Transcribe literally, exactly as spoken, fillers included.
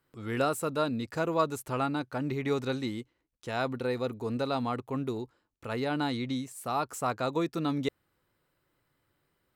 ವಿಳಾಸದ ನಿಖರ್ವಾದ್ ಸ್ಥಳನ ಕಂಡ್ಹಿಡ್ಯೋದ್ರಲ್ಲಿ cab driver ಗೊಂದಲ ಮಾಡ್ಕೊಂಡು ಪ್ರಯಾಣ ಇಡೀ ಸಾಕ್ ಸಾಕಾಗೋಯ್ತು ನಮ್ಗೆ.